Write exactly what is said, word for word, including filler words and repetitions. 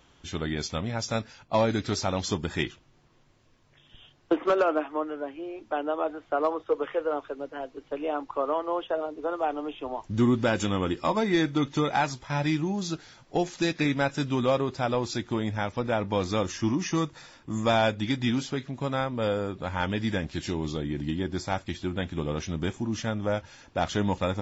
شورای اسلامی هستند. آقای دکتر سلام، صبح بخیر. بسم الله الرحمن الرحیم. بنده عرض سلام و صبح بخیر دارم خدمت حضرت علی، همکاران و شنوندگان برنامه شما. درود بر جناب عالی. آقای دکتر، از پریروز افت قیمت دلار و طلا و سکه و این حرفا در بازار شروع شد و دیگه دیروز فکر می‌کنم همه دیدن که چه اوضاعیه. دیگه یه عده صف کشیده بودن که دلاراشونو بفروشن و بخش‌های مختلف